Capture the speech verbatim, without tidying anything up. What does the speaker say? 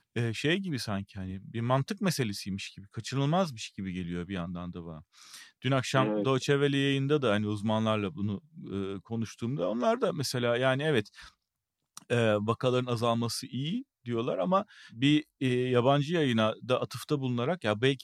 e, şey gibi sanki hani bir mantık meselesiymiş gibi, kaçınılmazmış gibi geliyor bir yandan da bana. Dün akşam evet. Deutsche Welle yayında da hani uzmanlarla bunu e, konuştuğumda onlar da mesela yani evet e, vakaların azalması iyi diyorlar ama bir e, yabancı yayına da atıfta bulunarak ya belki